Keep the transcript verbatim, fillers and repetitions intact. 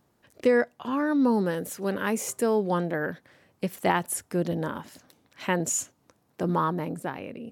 There are moments when I still wonder if that's good enough, hence the mom anxiety.